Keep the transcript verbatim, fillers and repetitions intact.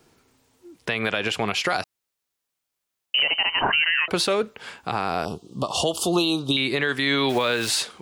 thing that I just want to stress. Episode, uh, but hopefully the interview was